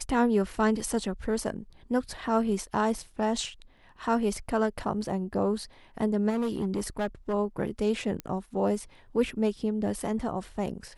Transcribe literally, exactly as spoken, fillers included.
time you find such a person, note how his eyes flash, how his color comes and goes, and the many indescribable gradations of voice which make him the center of things.